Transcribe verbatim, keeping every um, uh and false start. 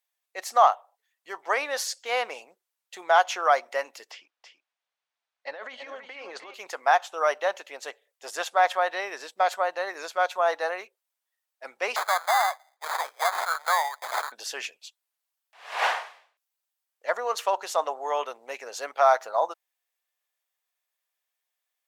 It's not. Your brain is scanning to match your identity. And every and human every being human is looking to match their identity and say, does this match my identity? Does this match my identity? Does this match my identity? And based on that, it's a yes or no to decisions. Everyone's focused on the world and making this impact and all this.